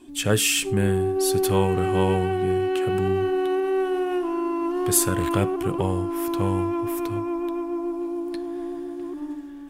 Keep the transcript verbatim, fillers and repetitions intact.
چشم ستاره های کبود به سر قبر آفتاب افتاد.